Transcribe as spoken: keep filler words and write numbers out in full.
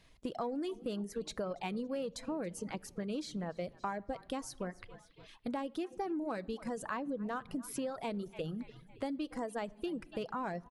The only things which go any way towards an explanation of it are but guesswork, and I give them more because I would not conceal anything than because I think they are